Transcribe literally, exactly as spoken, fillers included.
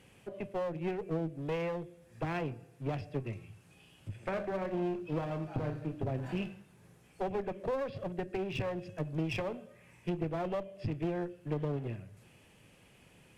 forty-four-year-old male died yesterday, February first, twenty twenty. Over the course of the patient's admission, he developed severe pneumonia.